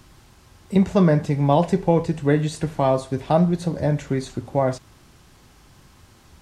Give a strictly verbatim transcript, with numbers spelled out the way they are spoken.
Implementing multi-ported register files with hundreds of entries requires